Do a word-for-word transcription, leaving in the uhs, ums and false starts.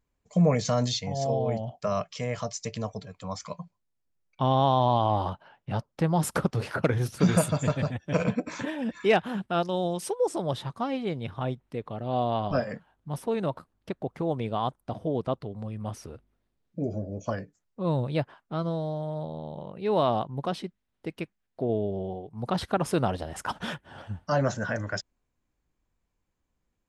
小森さん自身そういっあた啓発的なことやってますか？ あ、ああ、やってますかと聞かれるとですね。いや、あの、そもそも社会人に入ってから、はい。まあそういうのはか結構興味があった方だと思います。おうほうほう、はい。うん、いや、あのー要は昔って結構、昔からそういうのあるじゃないですか。ありますね。はい、昔。